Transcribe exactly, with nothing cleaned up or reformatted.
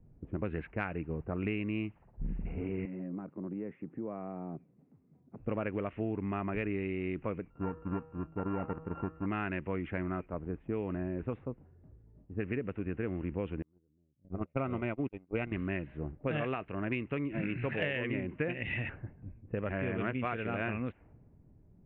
poi sei scarico, ti alleni e Marco non riesci più a, a trovare quella forma, magari poi ti arriva per tre settimane, poi c'hai un'altra sessione, so, so, mi servirebbe a tutti e tre un riposo di... ma non ce l'hanno mai avuto in due anni e mezzo, poi eh. tra l'altro non hai vinto, hai vinto poco, eh, niente, eh, sei partito eh, per non vincere, è facile, eh.